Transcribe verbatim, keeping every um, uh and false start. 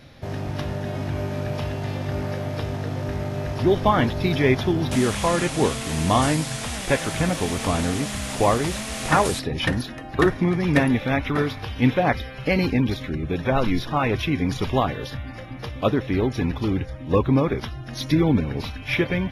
You'll find T J Tools gear hard at work in mines, petrochemical refineries, quarries, power stations, earth-moving manufacturers, in fact, any industry that values high-achieving suppliers. Other fields include locomotive, steel mills, shipping,